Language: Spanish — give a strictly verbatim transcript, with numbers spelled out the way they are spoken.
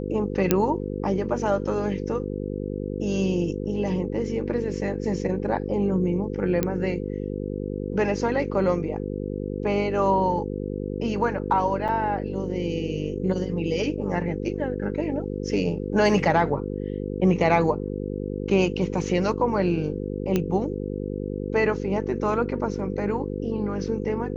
en Perú haya pasado todo esto y, y la gente siempre se, cen- se centra en los mismos problemas de Venezuela y Colombia. Pero, y bueno, ahora lo de lo de Milei en Argentina, creo que, ¿no? Sí, no, en Nicaragua, en Nicaragua, que, que está haciendo como el, el boom, pero fíjate todo lo que pasó en Perú y no es un tema